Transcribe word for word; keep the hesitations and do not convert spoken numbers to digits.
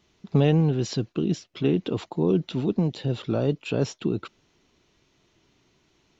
Man with a breastplate of gold wouldn't have light just to equip.